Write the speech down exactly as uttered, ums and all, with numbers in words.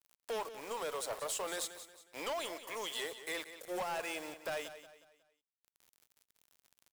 por numerosas razones, no incluye el cuarenta y